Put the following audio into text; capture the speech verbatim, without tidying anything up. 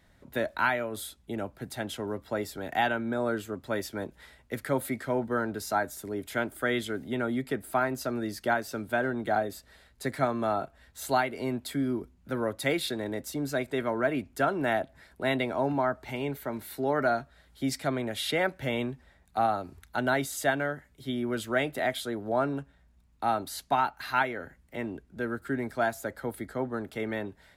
the Isles, you know, potential replacement, Adam Miller's replacement, if Kofi Coburn decides to leave, Trent Frazier, you know, you could find some of these guys, some veteran guys, to come uh, slide into the rotation, and it seems like they've already done that, landing Omar Payne from Florida. He's coming to Champaign, um, a nice center. He was ranked actually one um, spot higher in the recruiting class that Kofi Coburn came in.